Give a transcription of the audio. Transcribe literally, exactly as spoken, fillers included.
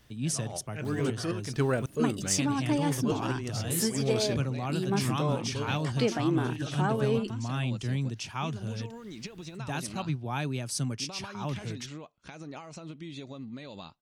You said sparkling We're going to cook until we're out of food, man. まあ一番わかりやすいのは数字で言いますと、例えば今ハワイ mind during the childhood. That's probably why we have so much childhood.